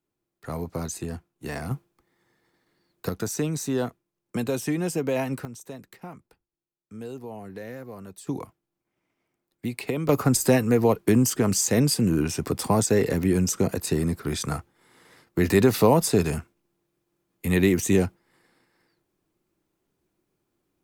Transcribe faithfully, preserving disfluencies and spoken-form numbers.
Prabhupada siger, ja. doktor Singh siger, men der synes at være en konstant kamp med vores lave og natur. Vi kæmper konstant med vort ønske om sansenydelse, på trods af, at vi ønsker at tjene Krishna. Vil dette fortsætte? En elev siger,